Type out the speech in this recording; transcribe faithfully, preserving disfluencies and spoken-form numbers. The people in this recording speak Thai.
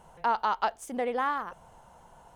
เอ่อเอ่อซินเดอเรลล่า